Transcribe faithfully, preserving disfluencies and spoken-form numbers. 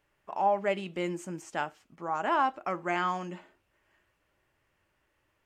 already been some stuff brought up around